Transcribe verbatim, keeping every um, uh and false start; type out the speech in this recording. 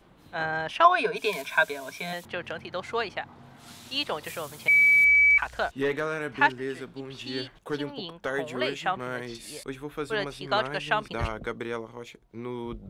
呃，稍微有一点点差别，我先就整体都说一下。第一种就是我们前卡特，它是一批经营同类商品的企业，为了提高这个商品的